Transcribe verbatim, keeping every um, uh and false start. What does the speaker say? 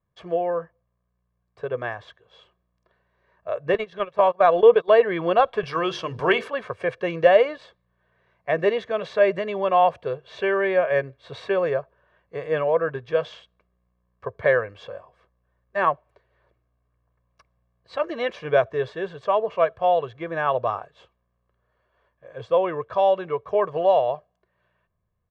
more to Damascus. Uh, then he's going to talk about a little bit later, he went up to Jerusalem briefly for fifteen days. And then he's going to say, then he went off to Syria and Cilicia in, in order to just prepare himself. Now, something interesting about this is it's almost like Paul is giving alibis. As though he were called into a court of law,